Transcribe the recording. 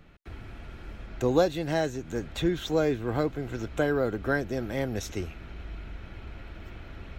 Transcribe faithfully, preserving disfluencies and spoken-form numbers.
The legend has it that two slaves were hoping for the Pharaoh to grant them amnesty.